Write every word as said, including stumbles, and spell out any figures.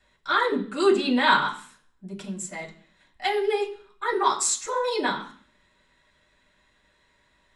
I'm good enough, the king said, only I'm not strong enough.